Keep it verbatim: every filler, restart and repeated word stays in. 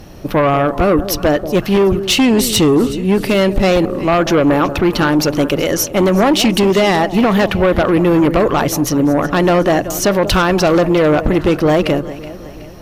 for our boats, but if you choose to, you can pay a larger amount, three times I think it is. And then once you do that, you don't have to worry about renewing your boat license anymore. I know that several times I live near a pretty big lake, a